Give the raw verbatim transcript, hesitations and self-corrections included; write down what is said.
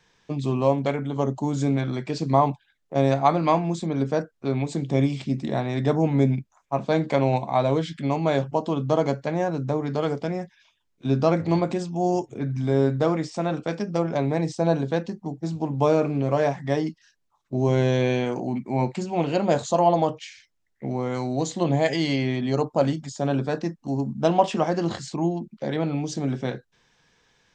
ألونزو اللي هو مدرب ليفركوزن اللي كسب معاهم، يعني عامل معاهم الموسم اللي فات موسم تاريخي، يعني جابهم من حرفيا كانوا على وشك ان هم يهبطوا للدرجه الثانيه، للدوري درجه تانية، لدرجه ان هم كسبوا الدوري السنه اللي فاتت، الدوري الالماني السنه اللي فاتت، وكسبوا البايرن رايح جاي، و... و... وكسبوا من غير ما يخسروا ولا ماتش، و- ووصلوا نهائي اليوروبا ليج السنه اللي فاتت، وده الماتش الوحيد اللي خسروه تقريبا الموسم اللي فات.